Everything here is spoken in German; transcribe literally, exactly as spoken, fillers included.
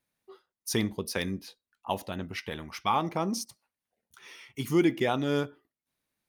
zehn Prozent auf deine Bestellung sparen kannst. Ich würde gerne